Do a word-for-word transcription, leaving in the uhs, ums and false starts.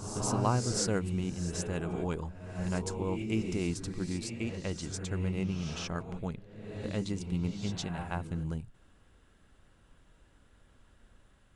The saliva serves me in the stead of oil, and I toiled eight days to produce eight edges terminating in a sharp point, the edges being an inch and a half in length.